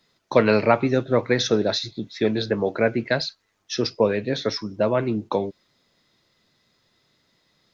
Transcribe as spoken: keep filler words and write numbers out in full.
Con el rápido progreso de las instituciones democráticas, sus poderes resultaban incongruentes.